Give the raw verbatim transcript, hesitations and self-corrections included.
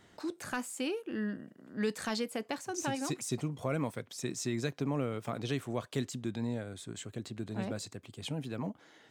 coup tracer le, le trajet de cette personne, c'est, par exemple ? c'est, c'est tout le problème, en fait. C'est, c'est exactement le... Enfin, déjà, il faut voir quel type de données, euh, sur quel type de données ouais. se base cette application, évidemment.